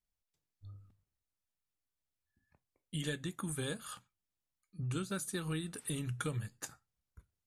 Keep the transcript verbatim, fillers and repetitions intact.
Il a découvert deux astéroïdes et une comète.